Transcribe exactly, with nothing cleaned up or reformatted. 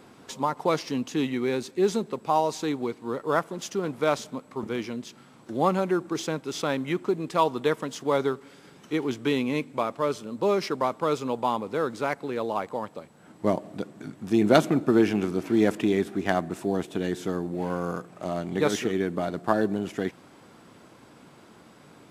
My question to you is, isn't the policy with re reference to investment provisions one hundred percent the same? You couldn't tell the difference whether it was being inked by President Bush or by President Obama. They're exactly alike, aren't they? Well, the, the investment provisions of the three F T As we have before us today, sir, were uh, negotiated yes, sir. by the prior administration.